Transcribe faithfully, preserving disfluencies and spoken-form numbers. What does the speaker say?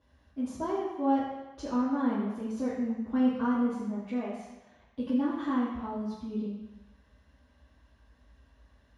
In spite of what to our mind was a certain quaint oddness in her dress, it could not hide Paula's beauty.